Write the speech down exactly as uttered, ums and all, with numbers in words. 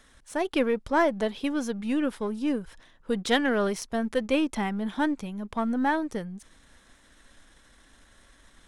Psyche replied that he was a beautiful youth who generally spent the daytime in hunting upon the mountains.